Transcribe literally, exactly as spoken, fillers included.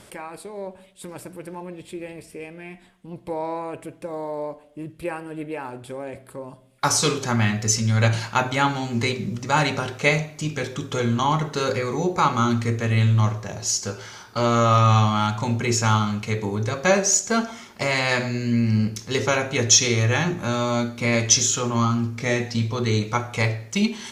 caso, insomma, se potevamo decidere insieme un po' tutto il piano di viaggio, ecco. Assolutamente, signore. Abbiamo dei vari parchetti per tutto il nord Europa, ma anche per il nord-est, eh, compresa anche Budapest. Ehm, le farà piacere, eh, che ci sono anche tipo dei pacchetti